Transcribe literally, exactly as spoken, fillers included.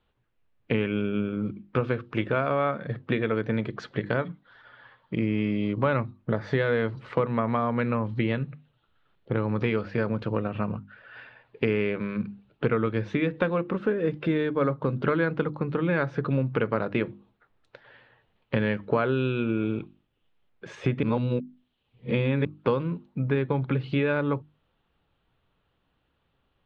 El profe explicaba, explica lo que tiene que explicar. Y bueno, lo hacía de forma más o menos bien, pero como te digo, se iba mucho por las ramas. Eh, pero lo que sí destaco el profe es que para los controles, ante los controles, hace como un preparativo, en el cual sí tiene un montón de complejidad los